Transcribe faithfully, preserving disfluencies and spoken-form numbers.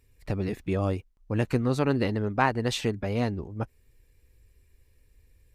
كتاب الاف بي اي، ولكن نظرا لان من بعد نشر البيان